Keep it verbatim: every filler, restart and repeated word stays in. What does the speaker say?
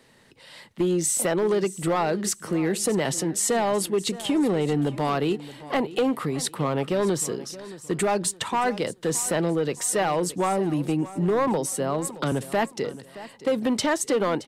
These senolytic drugs clear senescent cells which accumulate in the body and increase chronic illnesses. The drugs target the senolytic cells while leaving normal cells unaffected. They've been tested on